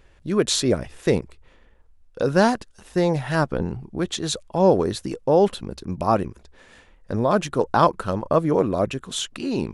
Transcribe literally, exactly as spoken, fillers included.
You would see, I think, that thing happen which is always the ultimate embodiment and logical outcome of your logical scheme.